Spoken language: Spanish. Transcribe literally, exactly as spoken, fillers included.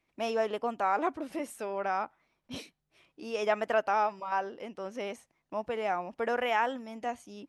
Me iba y le contaba a la profesora y ella me trataba mal, entonces nos peleábamos. Pero realmente así,